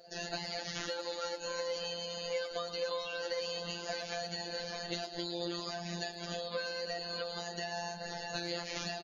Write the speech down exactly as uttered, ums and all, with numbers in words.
أَيَحْسَبُ أَن لَّن يَقْدِرَ عَلَيْهِ أَحَدٌ يَقُولُ أَهْلَكْتُ مَالًا لُّبَدًا